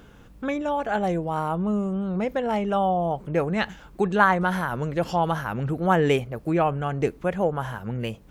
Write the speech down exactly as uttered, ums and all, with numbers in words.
ไม่รอดอะไรวะมึงไม่เป็นไรหรอกเดี๋ยวเนี่ยกูไลน์มาหามึงจะคอมาหามึงทุกวันเลยเดี๋ยวกูยอมนอนดึกเพื่อโทรมาหามึงเลย